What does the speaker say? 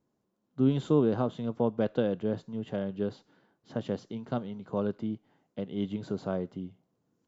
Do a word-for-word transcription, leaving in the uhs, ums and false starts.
doing so will help Singapore better address new challenges such as income inequality and ageing society